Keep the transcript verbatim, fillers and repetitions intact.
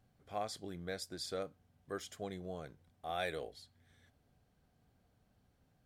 possibly mess this up. Verse twenty-one, idols.